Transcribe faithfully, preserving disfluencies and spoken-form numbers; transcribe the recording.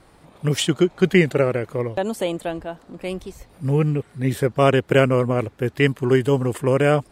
Nu știu cât, cât intrare acolo. Dar nu se intră încă, încă e închis. Nu, ni se pare prea normal. Pe timpul lui domnul Florea